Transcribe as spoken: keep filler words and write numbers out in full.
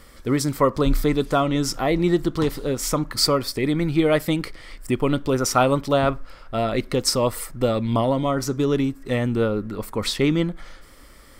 The reason for playing Faded Town is I needed to play uh, some sort of stadium in here, I think. If the opponent plays a Silent Lab, uh, it cuts off the Malamar's ability and, uh, of course, Shaymin.